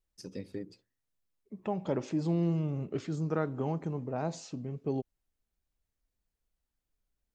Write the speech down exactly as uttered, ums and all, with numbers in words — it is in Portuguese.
Você tem feito? Então, cara, eu fiz um. Eu fiz um dragão aqui no braço, subindo pelo